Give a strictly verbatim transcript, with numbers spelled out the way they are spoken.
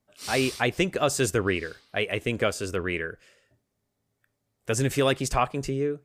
I, I think us as the reader, I, I think us as the reader, doesn't it feel like he's talking to you?